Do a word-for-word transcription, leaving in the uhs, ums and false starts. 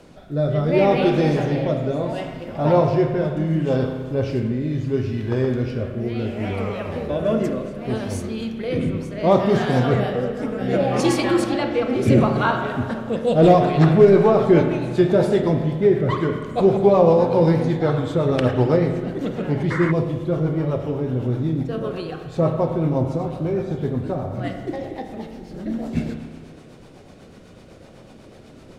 La variante oui, oui, des, des pas de danse. Ouais, alors j'ai perdu la, la chemise, le gilet, le chapeau, oui, la couleur. Bon, ben on y va. Un slip, les chaussettes. Ah, tout ce qu'on veut. Si c'est tout ce qu'il a perdu, c'est pas grave. Alors, vous pouvez voir que c'est assez compliqué parce que pourquoi aurait-il perdu ça dans la forêt? Et puis c'est moi qui te fais revenir la forêt de la voisine. Ça n'a pas tellement de sens, mais c'était comme ça. Ouais.